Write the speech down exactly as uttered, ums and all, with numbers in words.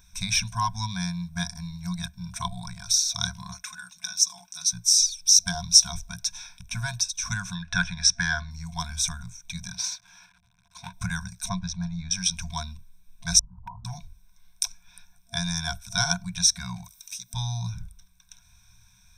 communication problem, and and you'll get in trouble, I guess. I don't know what Twitter does, though. It does its spam stuff, but to prevent Twitter from touching a spam, you want to sort of do this. Put every, clump as many users into one message as possible. And then after that, we just go people